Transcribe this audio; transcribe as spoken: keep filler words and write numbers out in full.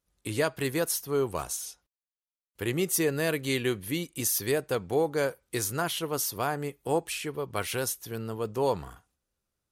и я приветствую вас. Примите энергии любви и света Бога из нашего с вами общего божественного дома.